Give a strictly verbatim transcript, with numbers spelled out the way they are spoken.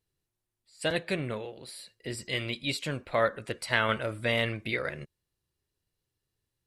Seneca Knolls is in the eastern part of the town of Van Buren.